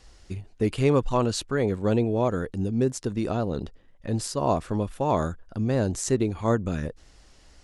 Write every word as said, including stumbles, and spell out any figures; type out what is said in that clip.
They came upon a spring of running water in the midst of the island, and saw from afar a man sitting hard by it.